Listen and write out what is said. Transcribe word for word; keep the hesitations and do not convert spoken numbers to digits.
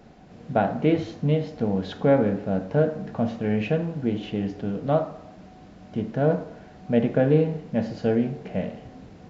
But this needs to square with a third consideration, which is to not deter medically necessary care.